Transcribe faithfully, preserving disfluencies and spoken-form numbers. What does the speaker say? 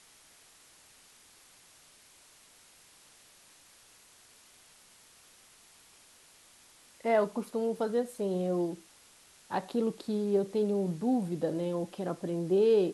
É, eu costumo fazer assim, eu aquilo que eu tenho dúvida, né, ou quero aprender,